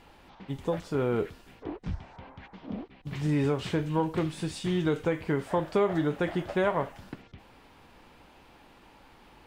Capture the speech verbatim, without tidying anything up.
il tente euh, des enchaînements comme ceci, une attaque fantôme, une attaque éclair.